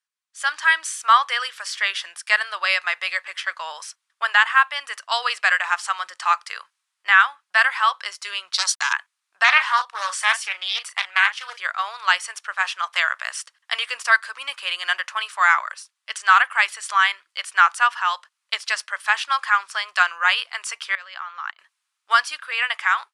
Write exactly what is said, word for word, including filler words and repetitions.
Sometimes small daily frustrations get in the way of my bigger picture goals. When that happens, it's always better to have someone to talk to. Now, BetterHelp is doing just that. BetterHelp will assess your needs and match you with your own licensed professional therapist, and you can start communicating in under twenty-four hours. It's not a crisis line, it's not self-help, it's just professional counseling done right and securely online. Once you create an account,